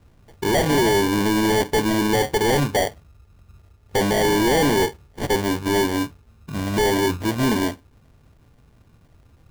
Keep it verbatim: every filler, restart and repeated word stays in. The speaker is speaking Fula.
له مئة متر ربع فمليان